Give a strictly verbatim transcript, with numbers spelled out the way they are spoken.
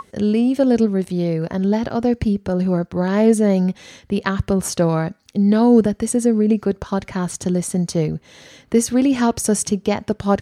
leave a little review and let other people who are browsing the Apple Store know that this is a really good podcast to listen to. This really helps us to get the podcast